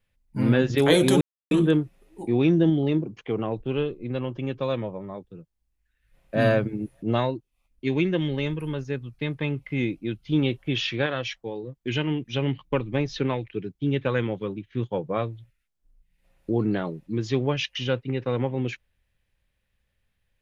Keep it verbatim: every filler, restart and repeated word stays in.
Hum. Mas eu, Aí o teu. eu ainda, eu ainda me lembro, porque eu na altura ainda não tinha telemóvel na altura. Hum. Ahm, na al- eu ainda me lembro, mas é do tempo em que eu tinha que chegar à escola. Eu já não, já não me recordo bem se eu na altura tinha telemóvel e fui roubado ou não. Mas eu acho que já tinha telemóvel, mas